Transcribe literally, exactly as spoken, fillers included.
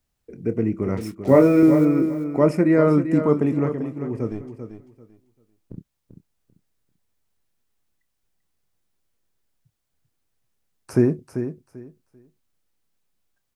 de películas. ¿Cuál, cuál sería el tipo de película que más te gusta a ti? Sí, sí, sí.